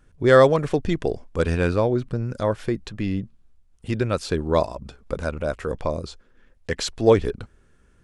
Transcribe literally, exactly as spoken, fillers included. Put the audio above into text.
We are a wonderful people, but it has always been our fate to be," he did not say robbed, but added after a pause, "exploited."